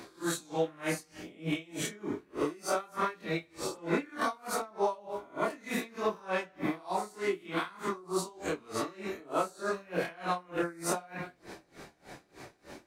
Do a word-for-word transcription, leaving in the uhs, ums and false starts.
versus Golden Knights in game two. These thoughts might take. So leave your comments down below. What did you think of the play? I mean, obviously, it came after the result. It was really, it was certainly an add on the dirty side.